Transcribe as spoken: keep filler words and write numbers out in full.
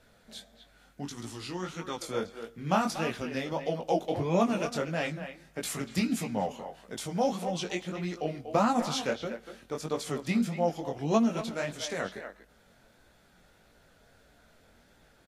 moeten we ervoor zorgen dat we maatregelen nemen om ook op langere termijn het verdienvermogen, het vermogen van onze economie om banen te scheppen, dat we dat verdienvermogen ook op langere termijn versterken.